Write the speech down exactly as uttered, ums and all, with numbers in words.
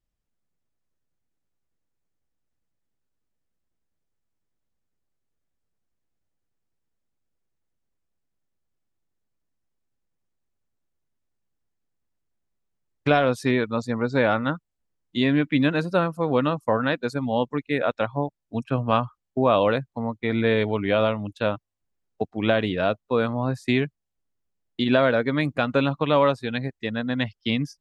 Claro, sí, no siempre se gana. Y en mi opinión, eso también fue bueno de Fortnite, de ese modo, porque atrajo muchos más jugadores, como que le volvió a dar mucha popularidad, podemos decir. Y la verdad que me encantan las colaboraciones que tienen en skins.